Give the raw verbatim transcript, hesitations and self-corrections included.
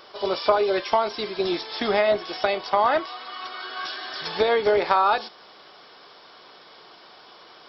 On the side, you've got to try and see if you can use two hands at the same time. Very, very hard.